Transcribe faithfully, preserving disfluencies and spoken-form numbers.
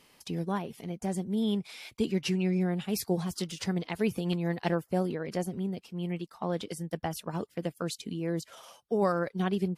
to your life. And it doesn't mean that your junior year in high school has to determine everything and you're an utter failure. It doesn't mean that community college isn't the best route for the first two years or not even